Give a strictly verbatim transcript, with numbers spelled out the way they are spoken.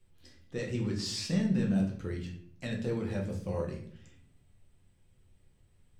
that he would send them out to preach, and that they would have authority.